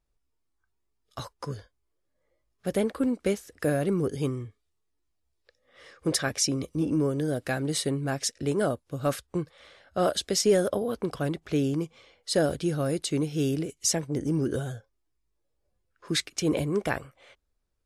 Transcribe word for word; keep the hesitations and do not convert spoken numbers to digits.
Åh Gud, hvordan kunne Beth gøre det mod hende? Hun trak sin ni måneder gamle søn Max længere op på hoften og spacerede over den grønne plæne, så de høje, tynde hæle sank ned i mudderet. Husk til en anden gang,